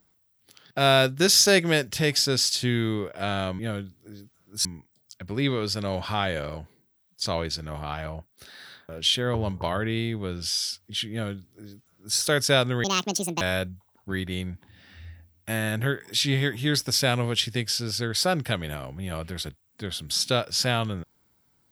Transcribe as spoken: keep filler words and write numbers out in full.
Uh, this segment takes us to, um, you know, I believe it was in Ohio. It's always in Ohio. Uh, Cheryl Lombardi was, you know, starts out in the reenactment. She's in bed reading, and her she hear, hears the sound of what she thinks is her son coming home. You know, there's a there's some stu- sound in